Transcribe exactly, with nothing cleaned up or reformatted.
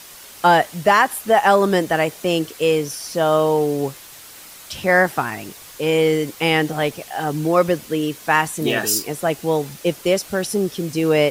Uh, that's the element that I think is so terrifying is, and like uh, morbidly fascinating. Yes. It's like, well, if this person can do it,